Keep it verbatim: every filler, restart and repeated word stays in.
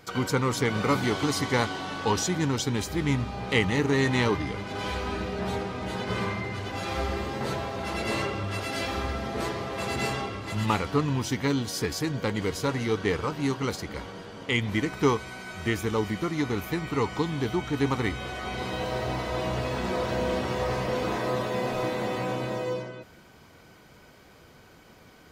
Escúchanos en Radio Clásica o síguenos en streaming en R N Audio. Maratón musical sesenta aniversario de Radio Clásica. En directo desde el auditorio del Centro Conde Duque de Madrid.